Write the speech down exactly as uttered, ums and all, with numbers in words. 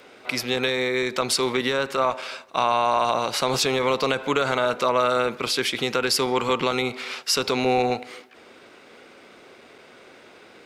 Jaký změny tam jsou vidět a, a samozřejmě ono to nepůjde hned, ale prostě všichni tady jsou odhodlaní se tomu